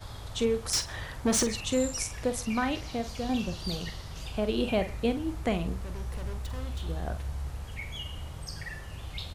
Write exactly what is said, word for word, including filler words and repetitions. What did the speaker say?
Jukes, Missus Jukes, this might have done with me had he had anything that he could have told you of.